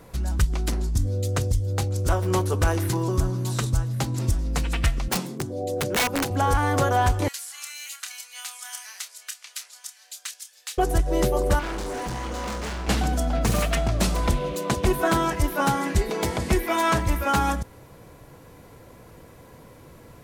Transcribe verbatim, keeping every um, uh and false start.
Love not to buy fools. Love is blind, but I can see it in your eyes. Don't take me for granted. If I, if I, if I, if I